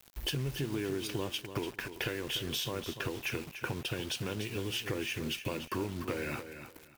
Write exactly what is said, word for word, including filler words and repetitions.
Timothy Leary's last book, Chaos in Cyberculture, contains many illustrations by Brummbaer.